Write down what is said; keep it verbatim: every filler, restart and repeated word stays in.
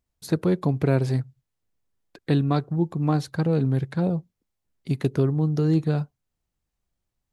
Usted puede comprarse el MacBook más caro del mercado y que todo el mundo diga